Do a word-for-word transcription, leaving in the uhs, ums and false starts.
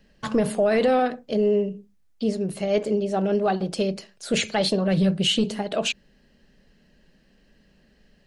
Macht mir Freude, in diesem Feld, in dieser Non-Dualität zu sprechen oder hier geschieht halt auch